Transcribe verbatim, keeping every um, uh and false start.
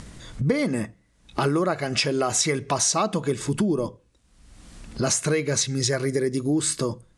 Bene, allora cancella sia il passato che il futuro. La strega si mise a ridere di gusto